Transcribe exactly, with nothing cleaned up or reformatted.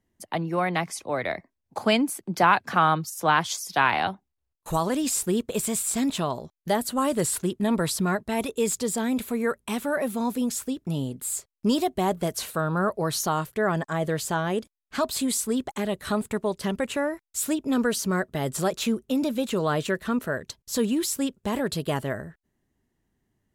on your next order. Quince.com slash style. Quality sleep is essential. That's why the Sleep Number Smart Bed is designed for your ever-evolving sleep needs. Need a bed that's firmer or softer on either side? Helps you sleep at a comfortable temperature? Sleep Number Smart Beds let you individualize your comfort so you sleep better together.